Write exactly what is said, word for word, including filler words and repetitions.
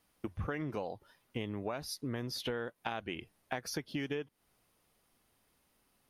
Pringle in Westminster Abbey, executed